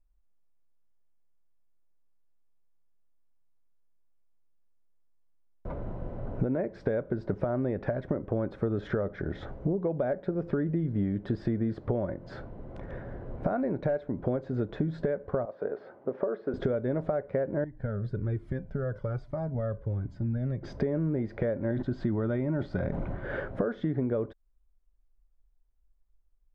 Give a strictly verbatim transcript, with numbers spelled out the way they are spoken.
The next step is to find the attachment points for the structures. We'll go back to the three D view to see these points. Finding attachment points is a two-step process. The first is to identify catenary curves that may fit through our classified wire points, and then extend these catenaries to see where they intersect. First, you can go to